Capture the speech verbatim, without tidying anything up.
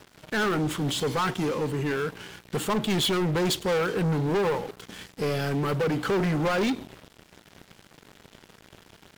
Aaron from Slovakia over here, the funkiest young bass player in the world. And my buddy Cody Wright,